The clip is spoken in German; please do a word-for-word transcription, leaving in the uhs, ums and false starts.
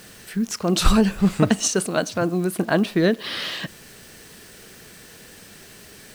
Gefühlskontrolle, weil sich das manchmal so ein bisschen anfühlt.